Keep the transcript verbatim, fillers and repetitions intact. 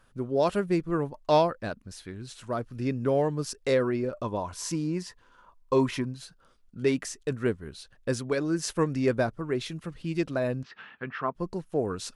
The water vapor of our atmosphere is derived from the enormous area of our seas, oceans, lakes, and rivers, as well as from the evaporation from heated lands and tropical forests